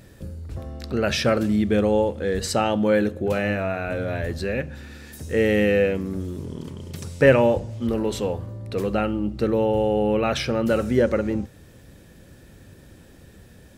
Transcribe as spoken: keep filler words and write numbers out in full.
lasciar libero eh, Samuel, Quer, Ege, eh, però non lo so, te lo, dan, te lo lasciano andare via per venti